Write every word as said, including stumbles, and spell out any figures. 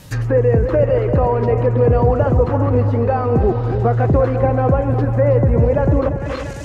Sere sere kaoneketwe na ulaso kuluni chingangu vakatolika na vayusiseti mwila tula